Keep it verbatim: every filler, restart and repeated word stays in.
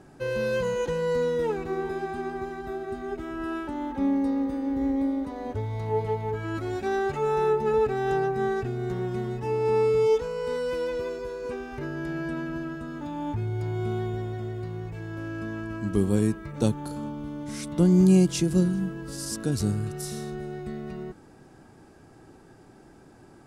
Бывает так, что нечего сказать.